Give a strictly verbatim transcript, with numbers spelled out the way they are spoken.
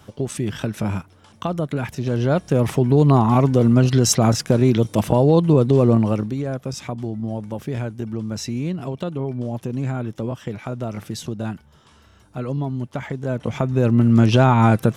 وقوفي خلفها. قادة الاحتجاجات يرفضون عرض المجلس العسكري للتفاوض، ودول غربية تسحب موظفيها الدبلوماسيين أو تدعو مواطنيها لتوخي الحذر في السودان. الأمم المتحدة تحذر من مجاعة